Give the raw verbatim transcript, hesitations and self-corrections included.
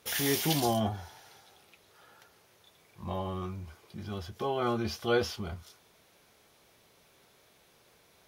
trier tout mon, mon disons, c'est pas vraiment du stress, mais